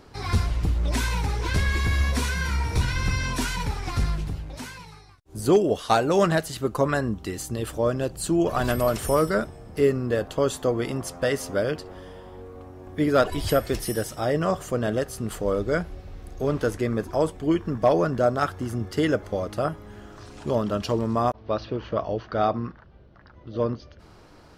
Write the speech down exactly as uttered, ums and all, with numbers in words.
So, hallo und herzlich willkommen Disney-Freunde zu einer neuen Folge in der Toy Story in Space Welt. Wie gesagt, ich habe jetzt hier das Ei noch von der letzten Folge und das gehen wir jetzt ausbrüten, bauen danach diesen Teleporter. Ja, und dann schauen wir mal, was wir für Aufgaben sonst